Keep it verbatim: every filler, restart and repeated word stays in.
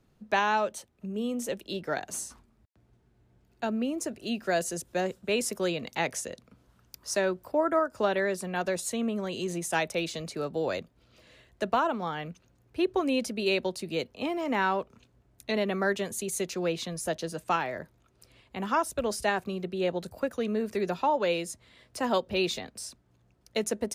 about means of egress. A means of egress is ba- basically an exit. So corridor clutter is another seemingly easy citation to avoid. The bottom line, people need to be able to get in and out in an emergency situation such as a fire. And hospital staff need to be able to quickly move through the hallways to help patients. It's a